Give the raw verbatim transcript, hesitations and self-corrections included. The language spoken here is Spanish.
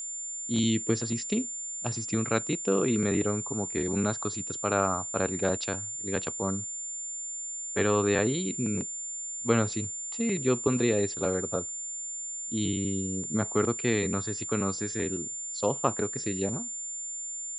Y pues asistí, asistí un ratito y me dieron como que unas cositas para, para el gacha, el gachapón. Pero de ahí, mm, bueno, sí, sí, yo pondría eso, la verdad. Y me acuerdo que, no sé si conoces el Sofa, creo que se llama.